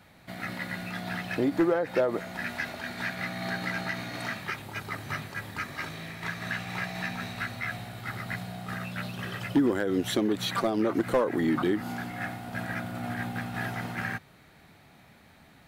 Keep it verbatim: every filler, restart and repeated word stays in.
Eat the rest of it. You gonna have him some bitch climbing up in the cart with you, dude.